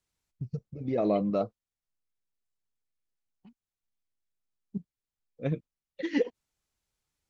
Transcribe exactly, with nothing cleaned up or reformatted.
kısıtlı bir alanda.